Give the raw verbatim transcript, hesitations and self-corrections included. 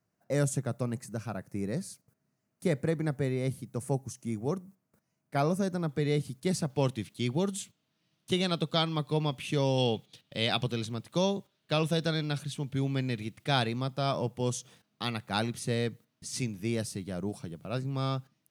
έως εκατόν εξήντα χαρακτήρες και πρέπει να περιέχει το focus keyword. Καλό θα ήταν να περιέχει και supportive keywords και για να το κάνουμε ακόμα πιο ε, αποτελεσματικό, καλό θα ήταν να χρησιμοποιούμε ενεργητικά ρήματα όπως ανακάλυψε, συνδύασε για ρούχα για παράδειγμα